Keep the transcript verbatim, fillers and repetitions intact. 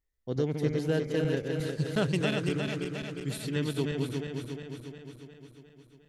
Odamı temizlerken de aynen kırmızı üstüne mi dokuz